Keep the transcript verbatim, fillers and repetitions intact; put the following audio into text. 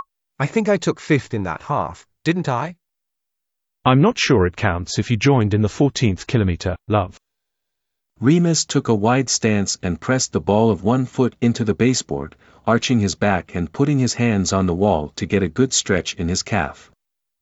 I think I took fifth in that half, didn't I? I'm not sure it counts if you joined in the fourteenth kilometer, love. Remus took a wide stance and pressed the ball of one foot into the baseboard, arching his back and putting his hands on the wall to get a good stretch in his calf.